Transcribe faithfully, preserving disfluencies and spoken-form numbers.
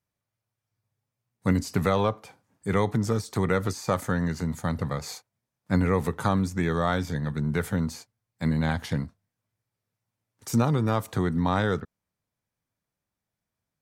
When it's developed, it opens us to whatever suffering is in front of us, and it overcomes the arising of indifference and inaction. It's not enough to admire the